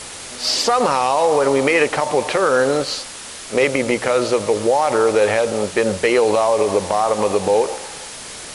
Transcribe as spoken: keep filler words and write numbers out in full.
Somehow, when we made a couple turns, maybe because of the water that hadn't been bailed out of the bottom of the boat,